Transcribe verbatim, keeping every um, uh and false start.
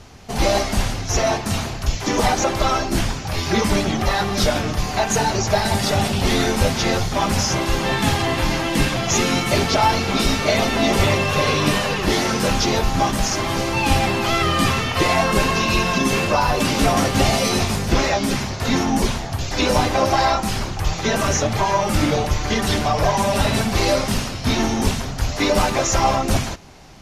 Get set to have some fun. We'll bring you action and satisfaction. Hear the chipmunks sing. C H I P M U N K. Hear the chipmunks sing. Guaranteed to brighten your day. When you feel like a laugh, give us a call. We'll give you a roll. And if you feel like a song,